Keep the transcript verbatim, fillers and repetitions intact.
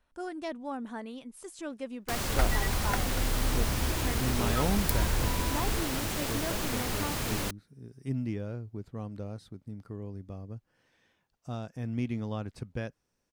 Go and get warm, honey, and sister'll give you breakfast at five. In my own family, India with Ram Dass, with Neem Karoli Baba, uh, and meeting a lot of Tibet